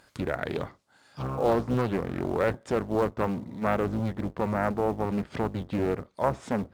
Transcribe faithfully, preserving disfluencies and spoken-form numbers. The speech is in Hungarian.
királya. Az nagyon jó. Egyszer voltam már az új grupamában, valami Fradi Győr. Azt hiszem